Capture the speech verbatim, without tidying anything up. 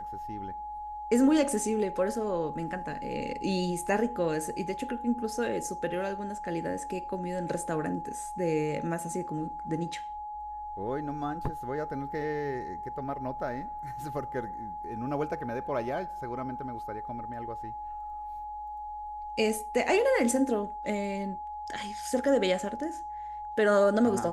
accesible. Es muy accesible, por eso me encanta. Eh, y está rico. es- y de hecho creo que incluso es superior a algunas calidades que he comido en restaurantes de más así como de nicho. Uy, no manches, voy a tener que, que tomar nota, ¿eh? Porque en una vuelta que me dé por allá, seguramente me gustaría comerme algo así. Este, hay una en el centro, en- ay, cerca de Bellas Artes, pero no me Ajá. gustó.